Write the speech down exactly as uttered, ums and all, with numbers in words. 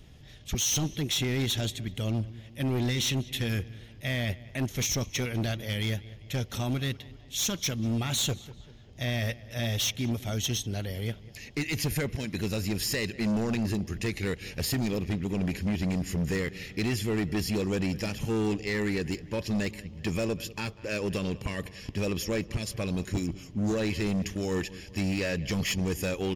So something serious has to be done in relation to uh, infrastructure in that area to accommodate such a massive Uh, uh, scheme of houses in that area. It, it's a fair point, because as you've said, in mornings in particular, assuming a lot of people are going to be commuting in from there, it is very busy already. That whole area, the bottleneck develops at uh, O'Donnell Park, develops right past Ballymacool, right in toward the uh, junction with uh, Old